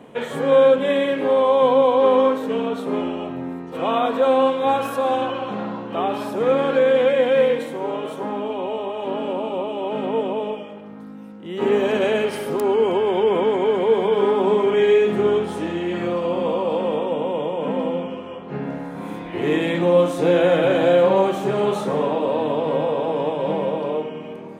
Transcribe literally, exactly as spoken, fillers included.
주님 오셔서 다정하사 다스리소서. 예수 우리 주시여 이곳에 오셔서